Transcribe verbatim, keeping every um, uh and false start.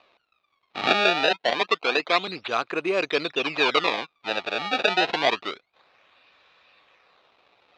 இல்ல பணத்தை தொலைக்காம நீ ஜாக்கிரதையா இருக்கன்னு தெரிஞ்ச உடனே எனக்கு ரொம்ப சந்தோஷமா இருக்கு.